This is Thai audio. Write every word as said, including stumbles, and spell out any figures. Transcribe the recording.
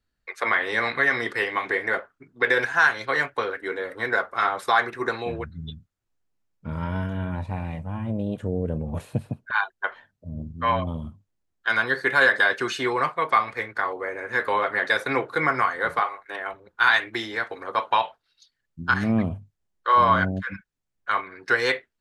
สมัยนี้มันก็ยังมีเพลงบางเพลงที่แบบไปเดินห้างอย่างเงี้ยเขายังเปิดอยู่เลยอย่างเงี้ยแบบอ่า Fly Me to the อื Moon มอ่าใช่ไม่มีทูเดอะโมน ครับ อ๋ก็ออันนั้นก็คือถ้าอยากจะชิลๆเนาะก็ฟังเพลงเก่าไปแต่ถ้าเก็แบบอยากจะสนุกขึ้นมาหน่อยก็ฟังแนว อาร์ แอนด์ บี ครับผมแล้วก็ป๊อป อืม อาร์ แอนด์ บี ก็อือย่างเช่นมอืม Drake